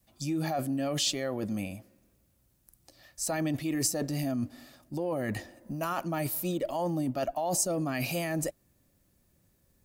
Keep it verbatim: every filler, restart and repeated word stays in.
You have no share with me." Simon Peter said to him, "Lord, not my feet only, but also my hands